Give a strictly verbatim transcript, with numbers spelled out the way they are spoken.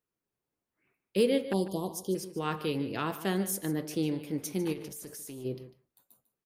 Aided by Gatski's blocking, the offense and the team continued to succeed.